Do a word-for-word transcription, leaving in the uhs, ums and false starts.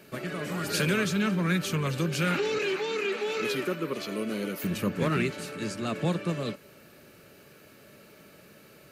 Senyores i senyors, bona nit, són les dotze. La ciutat de Barcelona era fins fa poc. Bona nit, és la porta del...